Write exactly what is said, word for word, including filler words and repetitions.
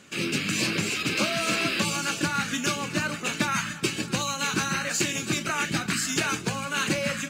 Bola na trave, não quero placar. Bola na área, sem ninguém pra cabecear. Bola na rede,